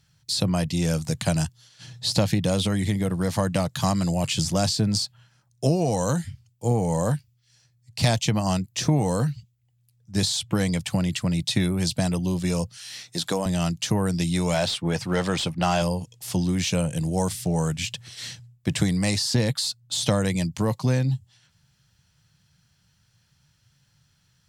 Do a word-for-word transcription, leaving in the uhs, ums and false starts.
some idea of the kind of stuff he does, or you can go to riff hard dot com and watch his lessons, or or catch him on tour this spring of twenty twenty-two. His band Alluvial is going on tour in the U S with Rivers of Nihil, Fallujah, and Warforged between May sixth, starting in Brooklyn,